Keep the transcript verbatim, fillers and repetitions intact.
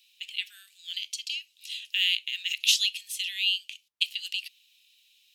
I could ever want it to do. I am actually considering if it would be